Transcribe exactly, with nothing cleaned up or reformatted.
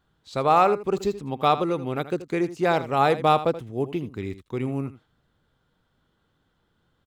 سوال پر٘ژھِتھ ، مُقابلہٕ مُنعقد کٔرِتھ یا رائے باپتھ ووٹنگ کٔرِتھ ، كٔرِیوُن